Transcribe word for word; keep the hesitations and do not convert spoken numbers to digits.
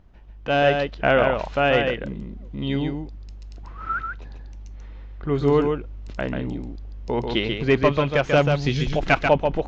Tac, alors file new close all, new. Ok, vous n'avez pas besoin de faire ça, c'est juste pour faire propre pour